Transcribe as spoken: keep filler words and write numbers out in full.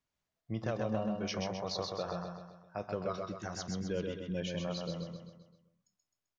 می‌توانم به شما پاسخ دهم، حتی وقتی تصمیم دارید ناشناس بمانید.